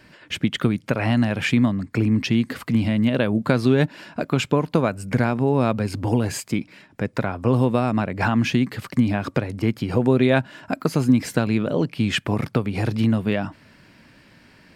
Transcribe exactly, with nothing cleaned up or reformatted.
Špičkový tréner Šimon Klimčík v knihe Nere ukazuje, ako športovať zdravo a bez bolesti. Petra Vlhová a Marek Hamšík v knihách pre deti hovoria, ako sa z nich stali veľkí športoví hrdinovia.